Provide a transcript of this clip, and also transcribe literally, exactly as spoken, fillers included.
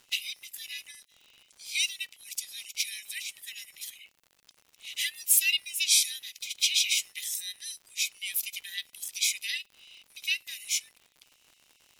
چای میکنن و یه دونه پرتقال چارواش میکنن و میخورن. همون سر میز شامم که چششون به خامه و گوش میفته که به هم دوخته شدن میگن براشون